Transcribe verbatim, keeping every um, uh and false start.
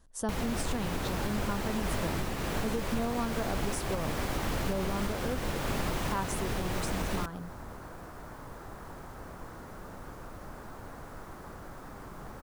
something strange and incomprehensible, as if no longer of this world, no longer earthly, passed through Anderson's mind.